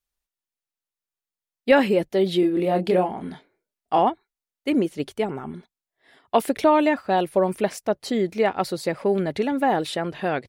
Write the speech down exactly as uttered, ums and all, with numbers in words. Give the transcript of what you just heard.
Jag heter Julia Gran. Ja, det är mitt riktiga namn. Av förklarliga skäl får de flesta tydliga associationer till en välkänd högtalare